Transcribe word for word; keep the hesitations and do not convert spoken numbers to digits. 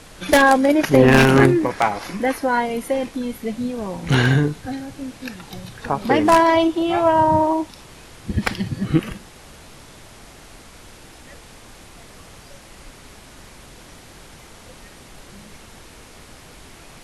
There are many things. Yeah. That's why I said he's the hero. Bye bye, hero.